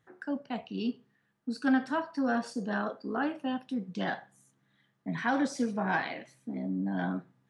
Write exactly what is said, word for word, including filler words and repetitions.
Kopecky, who's going to talk to us about life after death and how to survive. And uh,